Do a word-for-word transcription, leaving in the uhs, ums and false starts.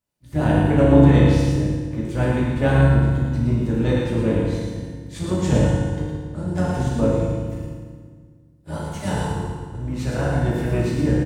Dai, quella modesta che tra i rimpianti di tutti gli intelletti onesti sono certo andate sparite. Andiamo, miserabile frenesia